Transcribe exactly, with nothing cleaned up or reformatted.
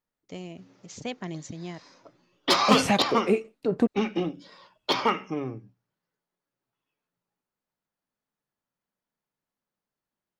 te sepan enseñar. Exacto. Eh, tú, tú...